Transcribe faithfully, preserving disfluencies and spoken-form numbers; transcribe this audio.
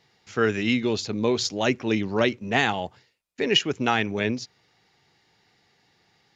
for the Eagles to most likely right now finish with nine wins.